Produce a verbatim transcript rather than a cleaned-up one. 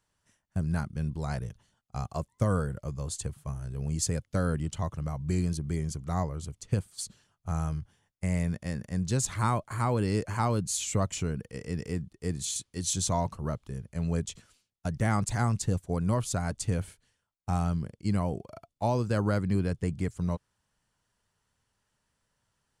have not been blighted. Uh, a third of those T I F funds. And when you say a third, you're talking about billions and billions of dollars of T I Fs. Um, and, and, and just how, how it is, how it's structured, it, it, it's, it's just all corrupted, in which a downtown T I F or a North Side T I F, um, you know, all of that revenue that they get from North